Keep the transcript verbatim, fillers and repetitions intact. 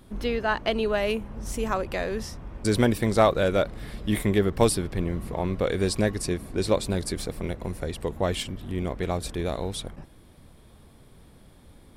do that anyway, see how it goes. There's many things out there that you can give a positive opinion on, but if there's negative, there's lots of negative stuff on on Facebook. Why should you not be allowed to do that also?